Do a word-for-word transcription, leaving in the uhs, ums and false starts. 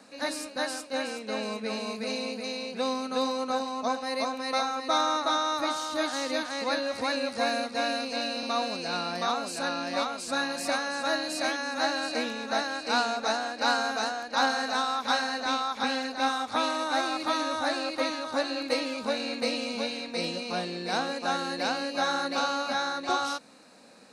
استشهد به نون عمر بابا في الشعر والخلق مولاي صل وسلم دائما ابدا على حبيبك خير الخلق كلهم